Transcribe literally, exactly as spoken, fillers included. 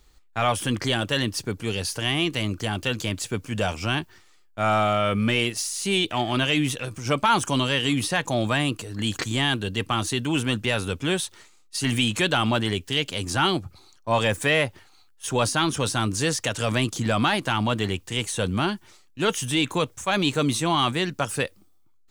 Alors, c'est une clientèle un petit peu plus restreinte, une clientèle qui a un petit peu plus d'argent. Euh, mais si on, on aurait eu, je pense qu'on aurait réussi à convaincre les clients de dépenser douze mille dollars de plus si le véhicule dans le mode électrique, exemple, aurait fait soixante, soixante-dix, quatre-vingts kilomètres en mode électrique seulement. Là, tu dis, écoute, pour faire mes commissions en ville, parfait.